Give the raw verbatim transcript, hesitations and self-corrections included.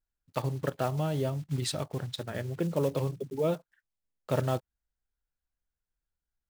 Tahun pertama yang bisa aku rencanain. Mungkin kalau tahun kedua karena